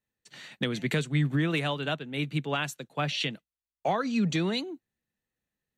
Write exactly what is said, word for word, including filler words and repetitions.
And it was because we really held it up and made people ask the question, are you doing